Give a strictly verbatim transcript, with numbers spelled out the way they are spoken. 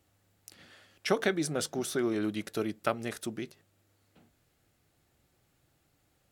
Čo keby sme skúsili ľudí, ktorí tam nechcú byť?